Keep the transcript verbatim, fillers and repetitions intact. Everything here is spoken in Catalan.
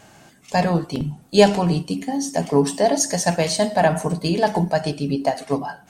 Per últim, hi ha polítiques de clústers que serveixen per enfortir la competitivitat global.